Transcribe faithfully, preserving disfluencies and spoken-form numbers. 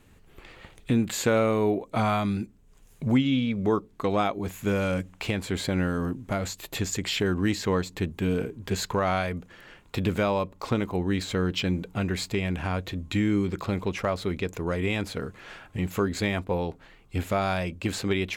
And so um, we work a lot with the Cancer Center Biostatistics Shared Resource to de- describe, to develop clinical research and understand how to do the clinical trial so we get the right answer. I mean, for example, if I give somebody a